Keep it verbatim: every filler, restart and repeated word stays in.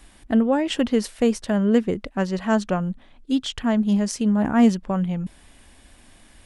And why should his face turn livid, as it has done, each time he has seen my eyes upon him?